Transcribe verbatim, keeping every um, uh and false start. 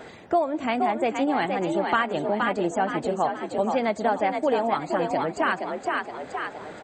跟我们谈一谈，在今天晚上你说八点公开这个消息之后，我们现在知道在互联网上整个炸炸炸炸。